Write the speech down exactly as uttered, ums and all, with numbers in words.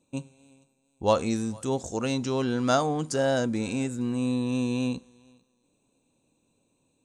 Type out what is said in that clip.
وإذ تخرج الموتى بإذني